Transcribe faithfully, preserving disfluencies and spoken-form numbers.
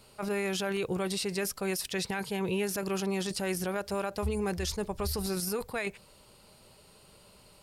Jeżeli urodzi się dziecko, jest wcześniakiem i jest zagrożenie życia i zdrowia, to ratownik medyczny po prostu w zwykłej